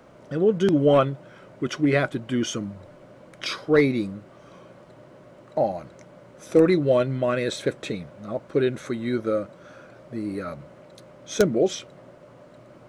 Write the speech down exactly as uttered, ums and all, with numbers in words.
And we'll do one which we have to do some trading on. thirty-one minus fifteen. I'll put in for you the, the um, symbols.